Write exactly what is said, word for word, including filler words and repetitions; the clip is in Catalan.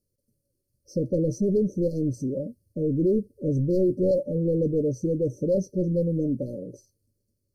Sota la seva influència, el grup es bolca en l'elaboració de frescos monumentals.